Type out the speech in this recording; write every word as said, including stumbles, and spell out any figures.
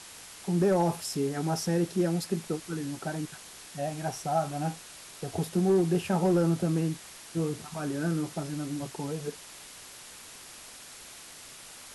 com The Office. É uma série que é um escritor, o cara é engraçado, né? Eu costumo deixar rolando também, eu trabalhando, fazendo alguma coisa.